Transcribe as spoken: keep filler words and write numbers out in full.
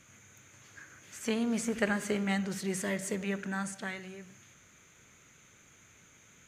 same इसी तरह से मैं दूसरी साइड से भी अपना स्टाइल ये